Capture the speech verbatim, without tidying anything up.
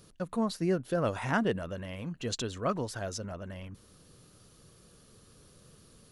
Of course, the old fellow had another name, just as Ruggles has another name.